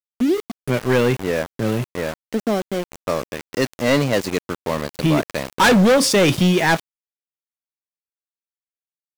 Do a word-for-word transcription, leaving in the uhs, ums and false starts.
But really? Yeah. Really? Yeah. That's all it takes. That's all it takes. It, and he has a good performance in he, Black Panther. I will say he